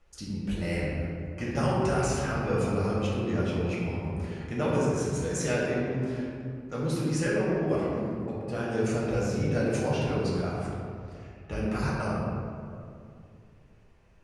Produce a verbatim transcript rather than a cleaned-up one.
Die Pläne. Genau das haben wir von 'ner halben Stunde ja schon besprochen. Genau das ist es. Da ist ja eben da musst du dich selber beobachten, ob deine Fantasie, deine Vorstellungskraft, dein Partner